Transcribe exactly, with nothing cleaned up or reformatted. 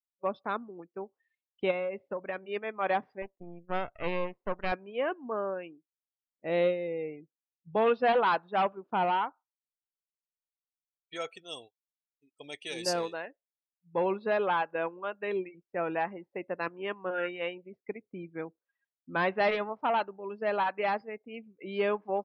gostar muito, que é sobre a minha memória afetiva, é sobre a minha mãe. É, Bolo Gelado, já ouviu falar? Pior que não. Como é que é isso Não, aí? né? Bolo gelado é uma delícia. Olha, a receita da minha mãe é indescritível. Mas aí eu vou falar do bolo gelado e a gente e eu vou